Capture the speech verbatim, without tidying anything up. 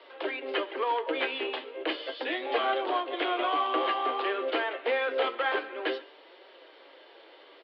Streets of glory. Sing while you're walking along. Children, here's a brand new